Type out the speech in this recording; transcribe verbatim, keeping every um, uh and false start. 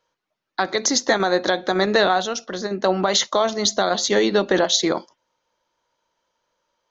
Aquest sistema de tractament de gasos presenta un baix cost d'instal·lació i d'operació.